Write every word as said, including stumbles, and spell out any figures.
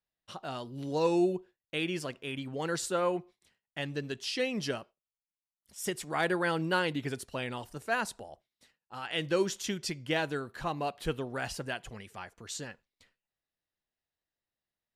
uh, low eighties, like eighty-one or so. And then the changeup sits right around ninety because it's playing off the fastball. Uh, and those two together come up to the rest of that twenty-five percent.